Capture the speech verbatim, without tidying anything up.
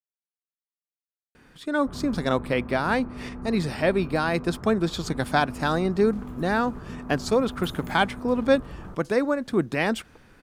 You know, seems like an okay guy, and he's a heavy guy at this point. He looks just like a fat Italian dude now, and so does Chris Kirkpatrick a little bit, but they went into a dance